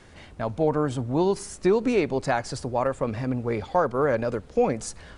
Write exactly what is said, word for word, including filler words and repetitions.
Now, boaters will still be able to access the water from Hemingway Harbor and other points